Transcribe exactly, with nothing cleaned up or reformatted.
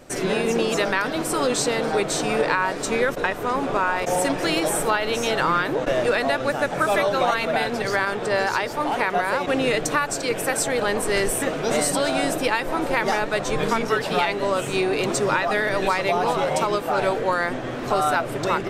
You need a mounting solution which you add to your iPhone by simply sliding it on. You end up with the perfect alignment around the iPhone camera. When you attach the accessory lenses, you still use the iPhone camera, but you convert the angle of view into either a wide angle, a telephoto, or a close-up photography.